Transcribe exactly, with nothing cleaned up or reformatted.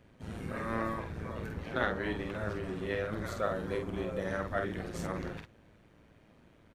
Um, not really, not really. Yeah, I'm gonna start labeling it down probably during the summer.